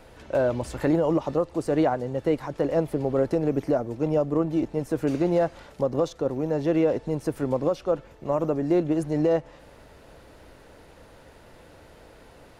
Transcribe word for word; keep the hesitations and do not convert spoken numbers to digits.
مصر. خلينا اقول لحضراتكم سريعا النتائج حتى الان في المباراتين اللي بتلعبوا. غينيا بروندي اتنين صفر لغينيا، مدغشقر ونيجيريا اتنين صفر لمدغشقر. النهارده بالليل باذن الله